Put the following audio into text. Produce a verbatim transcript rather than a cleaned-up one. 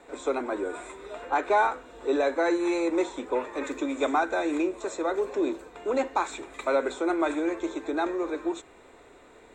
personas mayores. Acá, en la calle México, entre Chuquicamata y Mincha, se va a construir un espacio para personas mayores que gestionamos los recursos